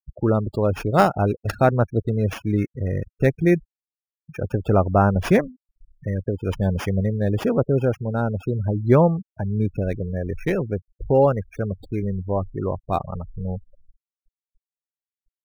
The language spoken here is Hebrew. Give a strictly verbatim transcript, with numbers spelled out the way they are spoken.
כולם בצורה ישירה, על אחד מהצוותים יש לי טק ליד, שהצוות של ארבעה אנשים, הצוות של השני אנשים אני מנהל ישיר, והצוות של השמונה אנשים היום אני כרגע מנהל ישיר, ופה אני חושב מתחיל לנבוע כאילו הפער, אנחנו